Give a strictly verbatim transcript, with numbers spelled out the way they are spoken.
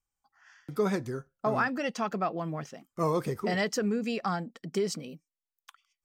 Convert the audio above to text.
Go ahead, dear. Oh, um, I'm going to talk about one more thing. Oh, okay, cool. And it's a movie on Disney